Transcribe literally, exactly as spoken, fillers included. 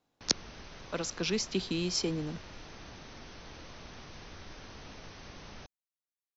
расскажи стихи есенина